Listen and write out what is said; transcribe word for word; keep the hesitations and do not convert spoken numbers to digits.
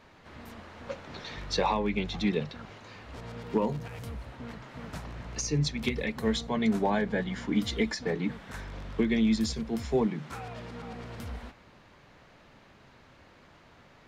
So how are we going to do that? Well, since we get a corresponding y value for each x value, we're going to use a simple for loop.